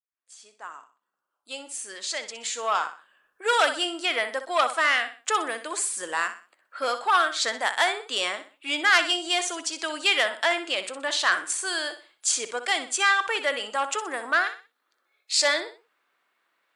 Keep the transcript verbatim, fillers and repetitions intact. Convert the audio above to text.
祈祷。因此圣经说，若因一人的过犯众人都死了，何况神的恩典与那因耶稣基督一人恩典中的赏赐，岂不更加倍地领到众人吗？神